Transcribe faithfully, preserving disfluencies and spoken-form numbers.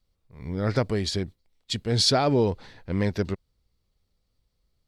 In realtà poi se ci pensavo mentre